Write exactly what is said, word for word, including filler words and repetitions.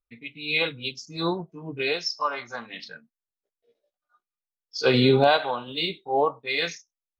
P P T L gives you two days for examination. So you have only four days